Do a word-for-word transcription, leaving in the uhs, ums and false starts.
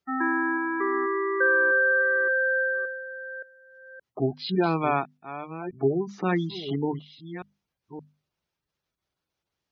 こちらは防災しもしや